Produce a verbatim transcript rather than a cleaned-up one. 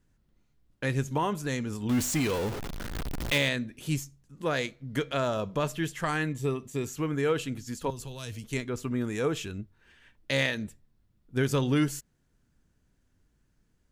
and his mom's name is Lucille, and he's like, uh, Buster's trying to, to swim in the ocean because he's told his whole life he can't go swimming in the ocean, and there's a loose